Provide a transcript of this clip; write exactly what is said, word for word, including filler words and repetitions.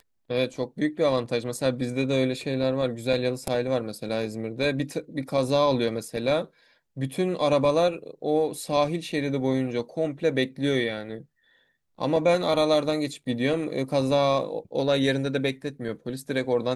Evet, çok büyük bir avantaj. Mesela bizde de öyle şeyler var. Güzelyalı sahili var mesela İzmir'de. Bir, t- bir kaza oluyor mesela. Bütün arabalar o sahil şeridi boyunca komple bekliyor yani. Ama ben aralardan geçip gidiyorum. E, Kaza olay yerinde de bekletmiyor. Polis direkt oradan